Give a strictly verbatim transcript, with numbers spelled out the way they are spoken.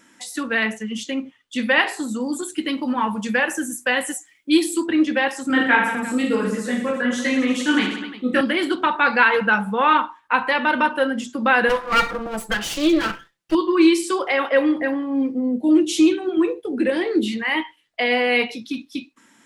silvestre. A gente tem diversos usos que têm como alvo diversas espécies e suprem diversos mercados consumidores. Isso é importante ter em mente também. Então, desde o papagaio da avó até a barbatana de tubarão lá para o moço da China, tudo isso é, é, um, é um, um contínuo muito grande, né? É, que, que, que